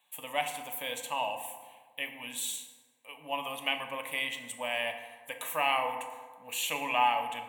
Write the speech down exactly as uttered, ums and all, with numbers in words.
for the rest of the first half, it was one of those memorable occasions where the crowd was so loud and